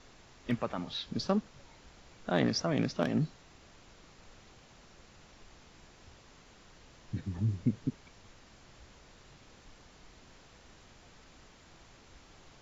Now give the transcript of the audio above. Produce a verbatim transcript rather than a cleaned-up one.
empatamos. ¿Listo? Está bien, está bien, está bien.